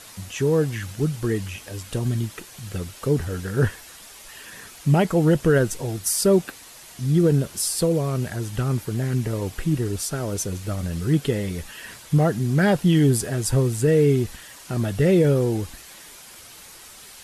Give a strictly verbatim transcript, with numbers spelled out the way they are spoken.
George Woodbridge as Dominique the Goatherder, Michael Ripper as Old Soak, Ewan Solon as Don Fernando, Peter Salas as Don Enrique, Martin Matthews as Jose Amadeo,